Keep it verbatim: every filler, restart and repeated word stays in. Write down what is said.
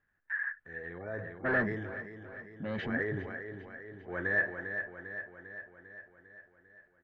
آه، ولد ولد. وائل. ماشي. وائل. ولاء.